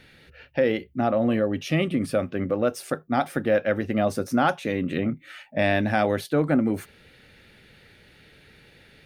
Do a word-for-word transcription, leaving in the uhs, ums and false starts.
hey, not only are we changing something, but let's for, not forget everything else that's not changing and how we're still going to move